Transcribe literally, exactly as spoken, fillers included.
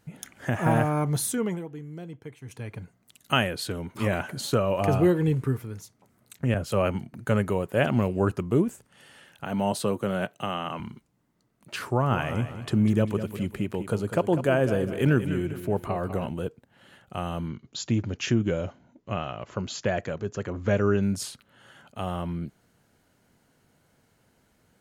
uh, I'm assuming there will be many pictures taken. I assume, oh, yeah. So because uh, we're going to need proof of this. Yeah, so I'm going to go with that. I'm going to work the booth. I'm also going to um, try Why? to meet to up meet with up a few with people because a couple of guys, guys I've interviewed, interviewed for Power Gauntlet, um, Steve Machuga uh, from Stack Up. It's like a veterans um,